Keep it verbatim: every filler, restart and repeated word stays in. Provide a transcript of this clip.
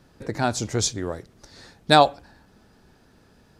the concentricity right. Now,